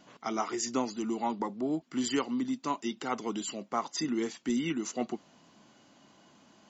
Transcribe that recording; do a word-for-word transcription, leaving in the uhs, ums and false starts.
À la résidence de Laurent Gbagbo, plusieurs militants et cadres de son parti, le F P I, le Front Populaire,